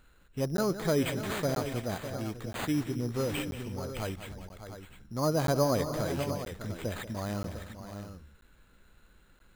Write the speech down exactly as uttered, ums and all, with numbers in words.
He had no occasion to say after that that he had conceived an aversion for my patron. Neither had I occasion to confess my own.